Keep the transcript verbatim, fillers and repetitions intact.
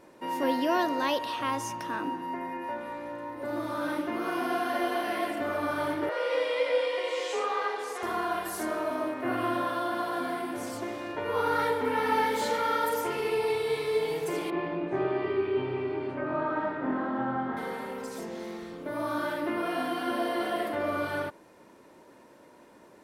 For your light has come. One word, one wish, one star so bright, one precious gift indeed, one light, one word, one